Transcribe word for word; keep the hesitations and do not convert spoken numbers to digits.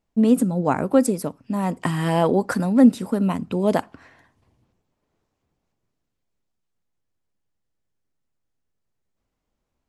没怎么玩儿过这种，那呃，我可能问题会蛮多的。